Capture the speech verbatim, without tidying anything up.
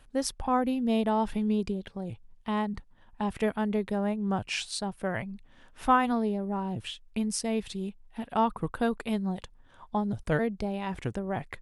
This party made off immediately, and, after undergoing much suffering, finally arrived in safety at Ocracoke Inlet on the third day after the wreck.